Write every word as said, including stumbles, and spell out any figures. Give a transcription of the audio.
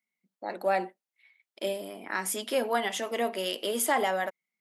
tal cual. Eh, así que bueno, yo creo que esa, la verdad.